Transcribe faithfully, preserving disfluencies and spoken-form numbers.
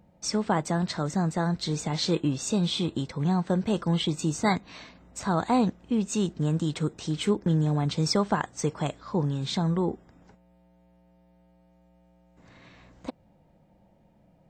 修法将朝向将直辖市与县市以同样分配公式计算。草案预计年底提出，明年完成修法，最快后年上路。